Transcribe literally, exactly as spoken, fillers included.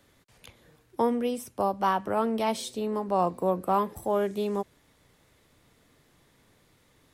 عمریست با ببران گشتیم و با گرگان خوردیم و